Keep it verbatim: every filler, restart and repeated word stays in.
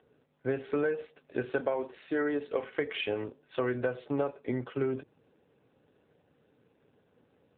This list is about series of fiction, so it does not include